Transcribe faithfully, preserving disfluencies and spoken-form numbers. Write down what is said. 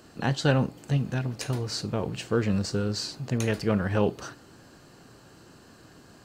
Actually, I don't think that'll tell us about which version this is. I think we have to go under help.